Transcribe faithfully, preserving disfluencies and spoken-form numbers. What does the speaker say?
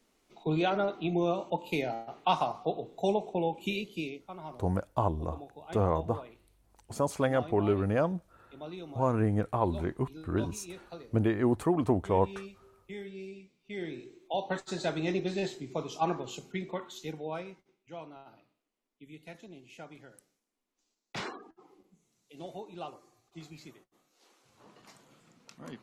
De är alla döda. Och sen slänger han på luren igen. Och han ringer aldrig upp Reese. Men det är otroligt oklart. All persons having any business before this honorable Supreme Court, State of Hawaii, draw nigh. Give you attention and you shall be heard. Enoho ilalo. Please be seated. All right.